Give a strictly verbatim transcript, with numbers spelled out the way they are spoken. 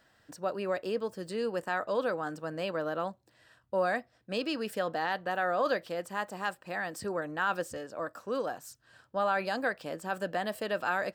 what we were able to do with our older ones when they were little. Or maybe we feel bad that our older kids had to have parents who were novices or clueless, while our younger kids have the benefit of our